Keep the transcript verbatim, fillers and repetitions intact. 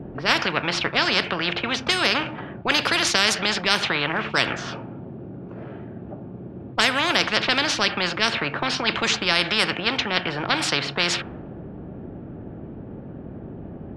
Exactly what Mister Elliot believed he was doing when he criticized Miz Guthrie and her friends. Ironic that feminists like Miz Guthrie constantly push the idea that the internet is an unsafe space